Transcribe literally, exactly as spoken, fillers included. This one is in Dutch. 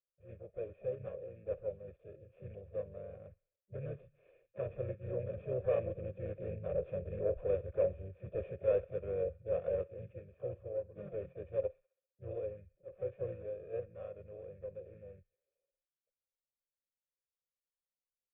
hoeveel P S V nou één daarvan is in Simons dan uh, benut. Kanseliek, de Jong en Silva moeten natuurlijk in. Nou, dat zijn drie opgelegde kansen. Vitesse krijgt er, uh, ja, hij had één keer in de schoot geworpen door P S V zelf. nul één. Of sorry, uh, na de nul één dan de één één.